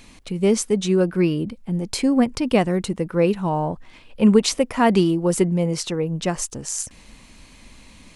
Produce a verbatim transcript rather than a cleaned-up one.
To this the Jew agreed, and the two went together to the great hall, in which the Kadi was administering justice.